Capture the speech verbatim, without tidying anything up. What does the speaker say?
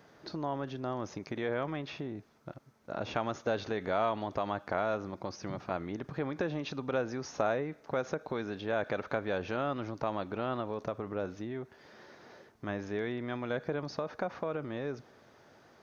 Muito nômade não, assim, queria realmente achar uma cidade legal, montar uma casa, uma- construir uma família, porque muita gente do Brasil sai com essa coisa de, ah, quero ficar viajando, juntar uma grana, voltar pro Brasil, mas eu e minha mulher queremos só ficar fora mesmo.